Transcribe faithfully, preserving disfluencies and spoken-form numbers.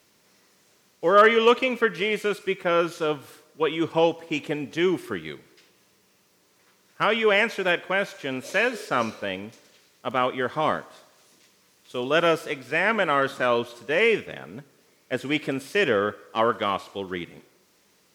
Or are you looking for Jesus because of what you hope he can do for you? How you answer that question says something about your heart. So let us examine ourselves today then as we consider our gospel reading.